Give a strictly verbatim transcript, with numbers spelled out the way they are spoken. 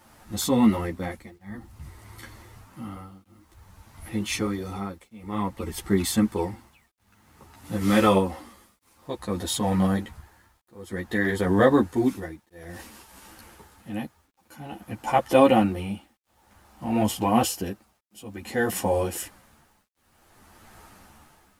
the solenoid back in there. Uh, I didn't show you how it came out, but it's pretty simple. The metal hook of the solenoid goes right there. There's a rubber boot right there, and it kind of it popped out on me. Almost lost it. So be careful if